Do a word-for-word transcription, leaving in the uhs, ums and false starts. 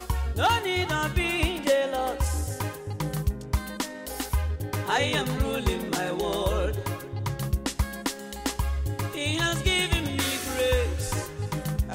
No need of being jealous. I am ruling my world. He has given me grace.